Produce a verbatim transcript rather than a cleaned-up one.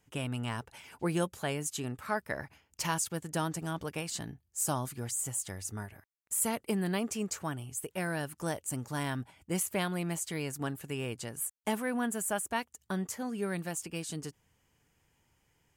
gaming app where you'll play as June Parker, tasked with a daunting obligation: solve your sister's murder. Set in the nineteen twenties, the era of glitz and glam, this family mystery is one for the ages. Everyone's a suspect until your investigation de-